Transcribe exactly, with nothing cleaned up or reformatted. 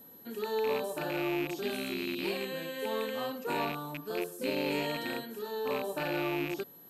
All found the sea, and one drowned the sea, and all found